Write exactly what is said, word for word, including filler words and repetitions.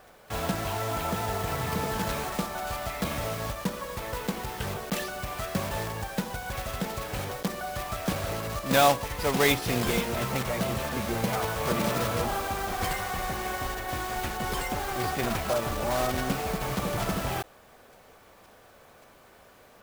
No, it's a racing game. I think I can figure it out pretty good. Just gonna play one.